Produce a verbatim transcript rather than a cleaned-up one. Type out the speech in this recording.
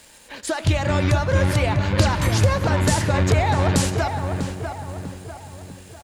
Сокирую в руке, как Штефан захотел.